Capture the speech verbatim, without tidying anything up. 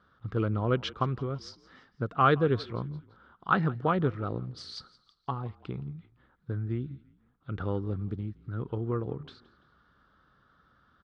until a knowledge come to us that either is wrong. I have wider realms, I, king, than thee, and hold them beneath no overlords.